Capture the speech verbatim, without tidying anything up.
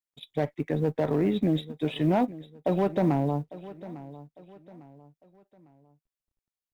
les pràctiques de terrorisme institucional a Guatemala.